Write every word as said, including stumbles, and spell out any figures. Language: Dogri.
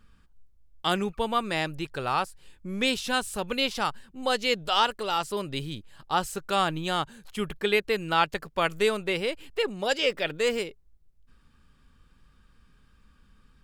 अनुपमा मैम दी क्लास म्हेशा सभनें शा मजेदार क्लास होंदी ही। अस क्हानियां, चुटकले ते नाटक पढ़दे होंदे हे ते मजे करदे हे।